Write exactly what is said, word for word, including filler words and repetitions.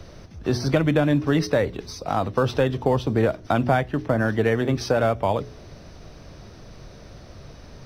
This is going to be done in three stages. Uh, the first stage, of course, will be to unpack your printer, get everything set up, all it